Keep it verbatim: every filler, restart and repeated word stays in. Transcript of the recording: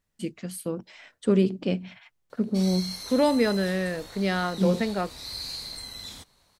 지켰어. 조리 있게. 그리고 그러면은 그냥 너 응. 생각